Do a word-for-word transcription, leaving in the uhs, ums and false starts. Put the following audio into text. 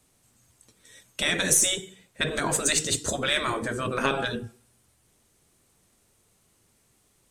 Gäbe es sie, hätten wir offensichtlich Probleme, und wir würden handeln.